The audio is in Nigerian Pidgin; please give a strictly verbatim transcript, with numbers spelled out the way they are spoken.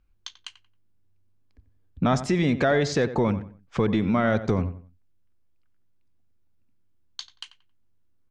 Na Stephen carry second for the marathon.